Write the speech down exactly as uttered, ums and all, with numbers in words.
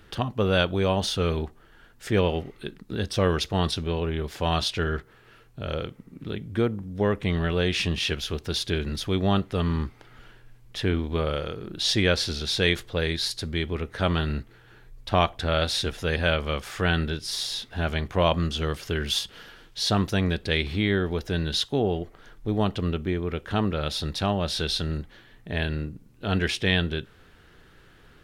top of that, we also feel it's our responsibility to foster uh, like good working relationships with the students. We want them to uh, see us as a safe place, to be able to come and talk to us if they have a friend that's having problems, or if there's something that they hear within the school. We want them to be able to come to us and tell us this, and and understand that